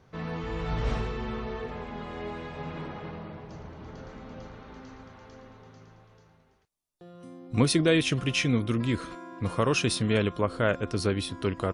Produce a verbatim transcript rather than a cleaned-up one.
Мы всегда ищем причину в других, но хорошая семья или плохая – это зависит только от